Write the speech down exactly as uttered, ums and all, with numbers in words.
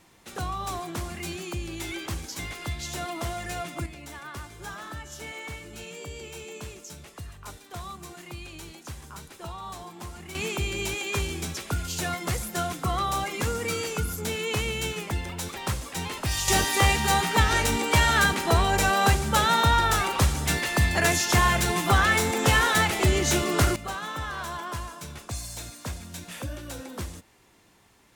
Тому річ, що горобина плаче ніч, а в тому річ, а в тому річ, що ми з тобою різні, що це кохання, боротьба, розчарування і журба.